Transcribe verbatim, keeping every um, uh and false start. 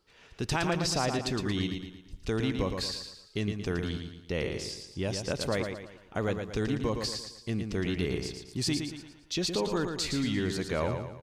The time I decided to read thirty books in thirty days. Yes, that's right. I read thirty books in thirty days. You see, just over two years ago,